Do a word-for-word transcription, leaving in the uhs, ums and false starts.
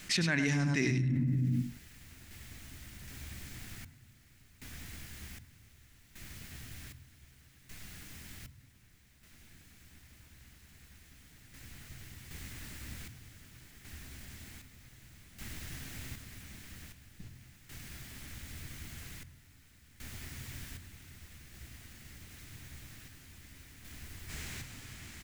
¿Reaccionarías ante ello?